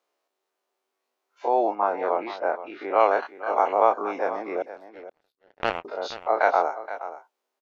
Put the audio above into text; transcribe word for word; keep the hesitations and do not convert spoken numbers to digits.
Fou un medievalista i filòleg que parlava fluidament diverses llengües, entre altres el català.